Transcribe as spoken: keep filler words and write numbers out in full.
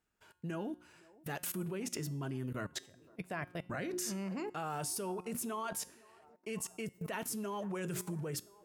No, that food waste is money in the garbage can. Exactly. Right? Mm-hmm. Uh, so it's not, it's it. That's not where the food waste